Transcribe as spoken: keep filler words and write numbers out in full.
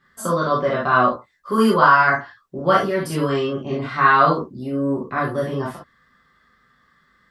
A little bit about who you are, what you're doing, and how you are living a